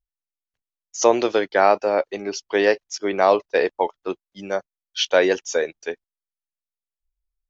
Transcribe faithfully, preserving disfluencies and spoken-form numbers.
Sonda vargada ein ils projects Ruinalta e Portalpina stai el center.